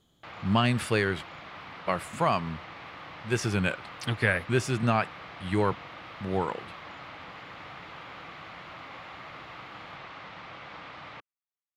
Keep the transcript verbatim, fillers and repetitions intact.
Mind Flayers are from, this isn't it. Okay. This is not your world.